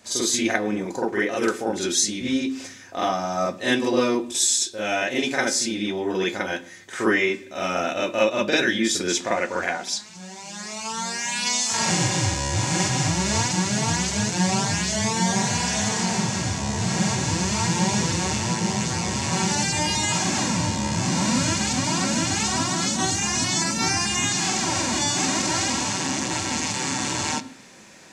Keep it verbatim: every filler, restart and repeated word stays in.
So see how when you incorporate other forms of C V, uh, envelopes, uh, any kind of C V will really kind of create uh, a, a better use of this product perhaps.